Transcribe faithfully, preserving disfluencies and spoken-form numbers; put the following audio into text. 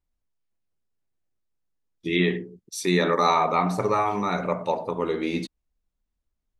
Sì, sì, allora ad Amsterdam il rapporto con le bici